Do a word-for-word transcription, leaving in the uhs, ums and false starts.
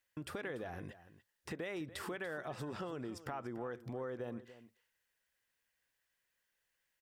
Twitter then. Today, Twitter alone is probably worth more than